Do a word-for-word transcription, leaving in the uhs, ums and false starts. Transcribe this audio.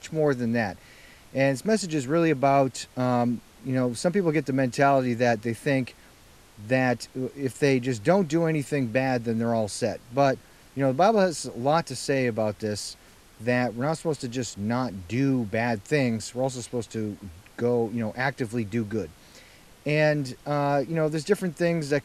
much more than that. And this message is really about, um, you know, some people get the mentality that they think that if they just don't do anything bad, then they're all set. But, you know, the Bible has a lot to say about this, that we're not supposed to just not do bad things. We're also supposed to go, you know, actively do good. And, uh, you know, there's different things that